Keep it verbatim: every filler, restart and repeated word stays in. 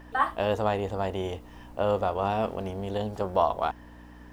เออสบายดีสบายดีเออแบบว่าวันนี้มีเรื่องจะบอกว่า